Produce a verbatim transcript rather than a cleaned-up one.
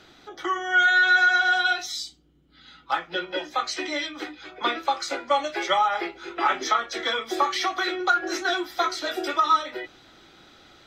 Press. I've no more fucks to give, my fucks have runneth dry. I've tried to go fuck shopping, but there's no fucks left to buy.